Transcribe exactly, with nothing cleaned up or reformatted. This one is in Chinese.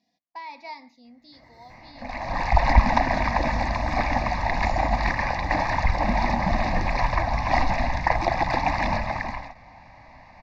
拜占庭帝国必